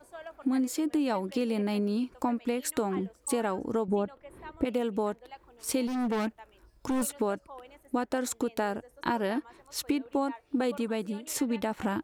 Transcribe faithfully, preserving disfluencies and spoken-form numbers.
मोनसे दैयाव गेलेनायनि कमप्लेक्स दं जेराव रबट, pedal boat, ceiling ब'ट, cruise ब'ट, water scooter आरो स्पिड ब'ट बायदि बायदि सुबिदाफ्रा